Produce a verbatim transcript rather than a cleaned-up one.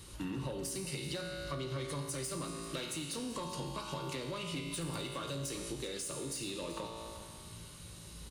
五號星期一，下面係國際新聞。嚟自中國同北韓嘅威脅將會喺拜登政府嘅首次內閣